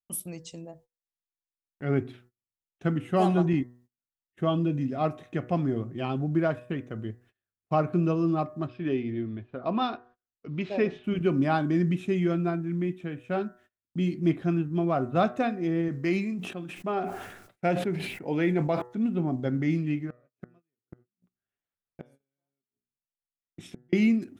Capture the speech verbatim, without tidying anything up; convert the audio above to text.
musun içinde? Evet. Tabii şu anda Tamam. değil. Şu anda değil. Artık yapamıyor. Yani bu biraz şey tabii. Farkındalığın artmasıyla ilgili bir mesele. Ama bir Evet. ses duydum. Yani beni bir şey yönlendirmeye çalışan bir mekanizma var. Zaten e, beynin çalışma felsefesi olayına baktığımız zaman ben beyinle ilgili işte beyin